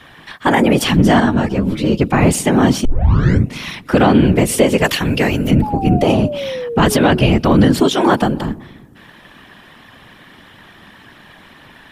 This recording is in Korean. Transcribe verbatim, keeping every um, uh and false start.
하나님이 잠잠하게 우리에게 말씀하신 그런 메시지가 담겨있는 곡인데, 마지막에 너는 소중하단다.